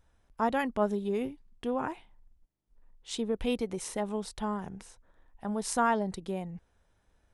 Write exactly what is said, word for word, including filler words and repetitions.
I don't bother you, do I?" She repeated this several times, and was silent again.